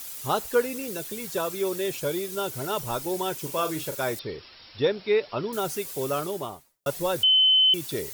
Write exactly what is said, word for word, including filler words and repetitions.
હાથકડીની નકલી ચાવીઓને શરીરના ઘણા ભાગોમાં છુપાવી શકાય છે, જેમ કે અનુનાસિક પોલાણોમાં અથવા નીચે.